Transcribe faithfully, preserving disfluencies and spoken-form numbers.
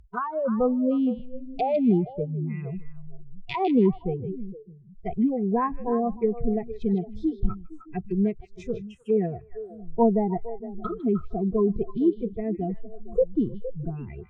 I'll believe anything now. Anything. That you'll raffle off your collection of teapots at the next church fair, or that I shall go to Egypt as a cookie guide.